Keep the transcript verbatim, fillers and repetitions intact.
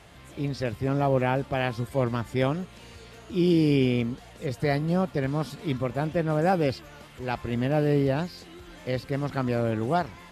inserción laboral, para su formación. Y este año tenemos importantes novedades. La primera de ellas es que hemos cambiado de lugar.